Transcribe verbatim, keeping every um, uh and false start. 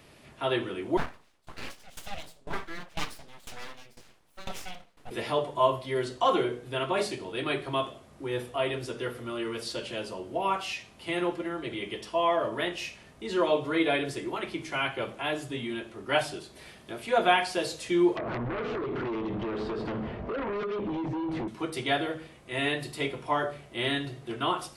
how they really work. With the help of gears other than a bicycle. They might come up with items that they're familiar with, such as a watch, can opener, maybe a guitar, a wrench. These are all great items that you want to keep track of as the unit progresses. Now, if you have access to a commercially created gear system, they're really easy to put together and to take apart, and they're not